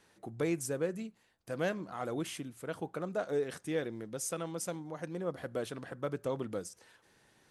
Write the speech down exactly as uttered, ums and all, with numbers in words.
كوبايه زبادي تمام على وش الفراخ والكلام ده، آه، اختياري. بس انا مثلا واحد مني ما بحبهاش، انا بحبها بالتوابل بس.